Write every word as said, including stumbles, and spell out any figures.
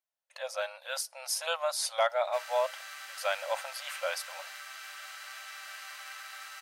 er seinen ersten Silver Slugger Award für seine Offensivleistungen.